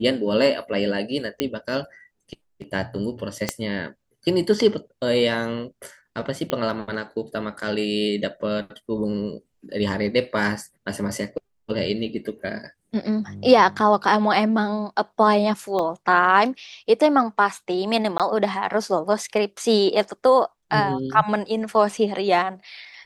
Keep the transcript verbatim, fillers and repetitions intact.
kemudian boleh apply lagi, nanti bakal kita tunggu prosesnya. Mungkin itu sih eh, yang apa sih pengalaman aku pertama kali dapet hubung dari H R D pas masa-masa aku kuliah ini gitu Kak. Mm-mm. Iya, kalau kamu emang apply-nya full time, itu emang pasti minimal udah harus lulus skripsi. Itu tuh uh, Hmm. common info sih Rian.